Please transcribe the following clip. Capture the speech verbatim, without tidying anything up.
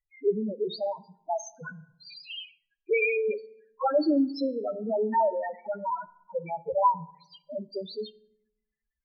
y eso me gusta bastante. Con eso sí, digamos, hay una habilidad con la, con la granja. Entonces,